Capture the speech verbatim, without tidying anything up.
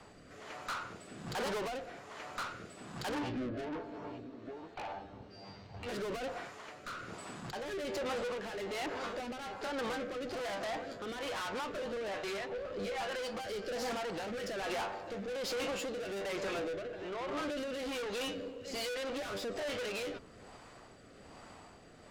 अरे गोबर, अरे गोबर, अगर एक चम्मच गोबर खा लेते हैं तो हमारा तन मन पवित्र हो जाता है, हमारी आत्मा पवित्र हो जाती है। ये अगर एक बार एक तरह से हमारे घर में चला गया तो पूरे शरीर को शुद्ध कर देता है एक चम्मच गोबर। नॉर्मल डिलीवरी ही होगी, सीजरियन की आवश्यकता नहीं पड़ेगी।